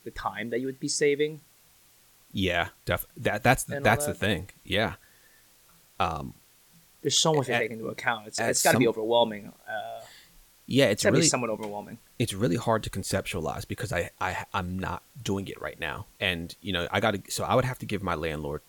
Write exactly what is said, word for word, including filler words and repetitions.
the time that you would be saving. Yeah, def- that that's the, that's that. the thing. Yeah. Um, There's so much at, to take into account. It's it's got to be overwhelming. Uh, yeah, it's, it's really somewhat overwhelming. It's really hard to conceptualize because I, I I'm not doing it right now, and you know I got to. So I would have to give my landlord